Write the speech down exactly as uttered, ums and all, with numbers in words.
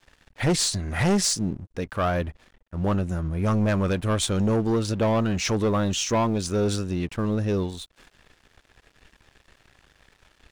"Hasten, hasten!" they cried, and one of them, a young man with a torso noble as the dawn and shoulder lines strong as those of the eternal hills,